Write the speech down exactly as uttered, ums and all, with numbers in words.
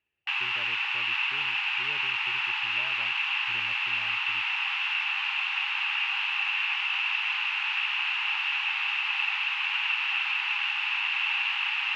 sind dabei Koalitionen quer den politischen Lagern in der nationalen Politik.